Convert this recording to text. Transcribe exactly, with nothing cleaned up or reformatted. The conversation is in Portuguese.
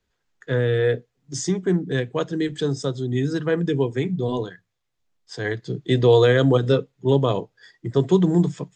É, cinco, é, quatro vírgula cinco por cento dos Estados Unidos ele vai me devolver em dólar, certo? E dólar é a moeda global. Então todo mundo fa-